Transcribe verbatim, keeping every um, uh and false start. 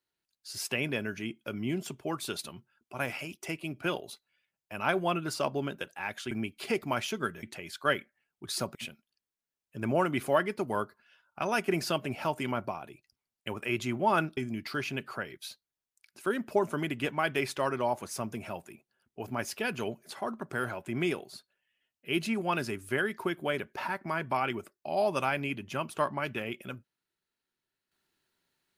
sustained energy, immune support system, but I hate taking pills. And I wanted a supplement that actually made me kick my sugar addiction. It tastes great, which is something. In the morning before I get to work, I like getting something healthy in my body. And with A G one, the nutrition it craves. It's very important for me to get my day started off with something healthy. But with my schedule, it's hard to prepare healthy meals. A G one is a very quick way to pack my body with all that I need to jumpstart my day in a